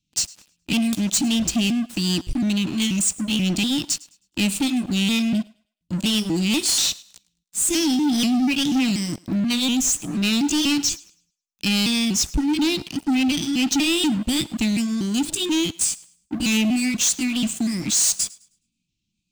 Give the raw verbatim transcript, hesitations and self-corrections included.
in order to maintain the permanent mask mandate if and when they wish. So you already have a mask mandate as permanent according to E H A, but they're lifting it by March thirty-first.